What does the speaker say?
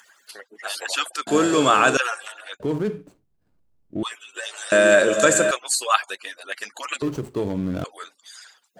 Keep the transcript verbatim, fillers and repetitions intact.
انا شفت كله ما عدا كوفيد والقيصر كان نص واحده كده، لكن كل دول شفتهم من الاول.